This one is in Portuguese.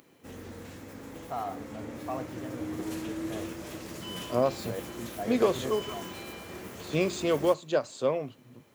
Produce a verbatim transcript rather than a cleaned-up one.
Tá, mas a gente fala aqui dentro do... Ah, sim. Miguel, eu... sim, sim, eu gosto de ação.